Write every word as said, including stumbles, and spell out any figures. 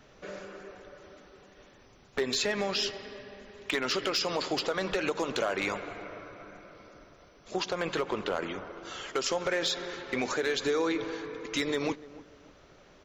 Pensemos que nosotros somos justamente lo contrario. Justamente lo contrario. Los hombres y mujeres de hoy tienden mucho